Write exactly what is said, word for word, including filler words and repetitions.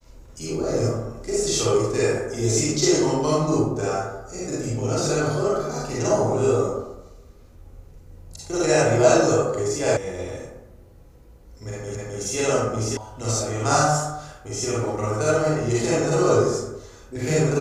Y bueno, qué sé yo, ¿viste? Y decir, che, con conducta, este tipo no será mejor, capaz que no, boludo. Creo que era Rivaldo que decía que me, me, me hicieron, me hicieron, no sabía más, me hicieron comprometerme y dejé de meter goles. Dejé de meter